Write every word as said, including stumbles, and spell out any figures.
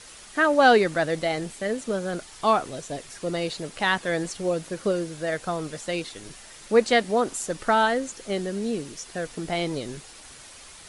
"How well your brother dances!" was an artless exclamation of Catherine's towards the close of their conversation, which at once surprised and amused her companion.